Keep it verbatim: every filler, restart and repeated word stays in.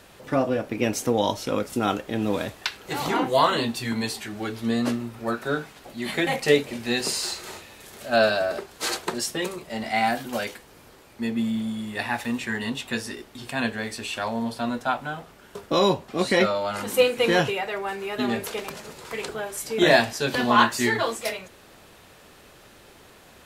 Probably up against the wall, so it's not in the way. If you wanted to, Mister Woodsman worker, you could take this uh, this thing and add like maybe a half inch or an inch, because he kind of drags his shell almost on the top now. Oh, okay. So, I don't the same thing yeah. with the other one. The other yeah. one's getting pretty close too. Yeah, so if the you wanted to. The box turtle's getting